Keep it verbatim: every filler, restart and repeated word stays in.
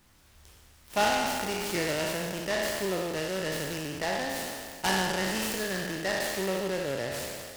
Fa la inscripció de les entitats col·laboradores habilitades en el Registre d'Entitats Col·laboradores.